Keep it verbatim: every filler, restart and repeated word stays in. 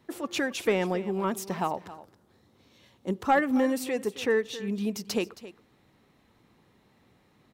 wonderful church family who wants to help. And part of ministry at the church, you need to take